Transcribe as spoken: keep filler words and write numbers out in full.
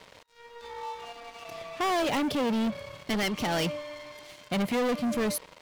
Hi, I'm Katie. And I'm Kelly. And if you're looking for a